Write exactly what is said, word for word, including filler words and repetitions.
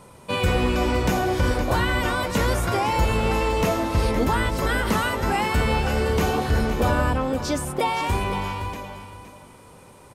Just stay.